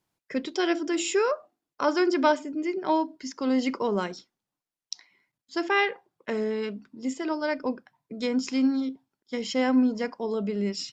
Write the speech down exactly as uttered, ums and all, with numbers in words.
Kötü tarafı da şu, az önce bahsettiğin o psikolojik olay. Bu sefer e, liseli olarak o gençliğini yaşayamayacak olabilir.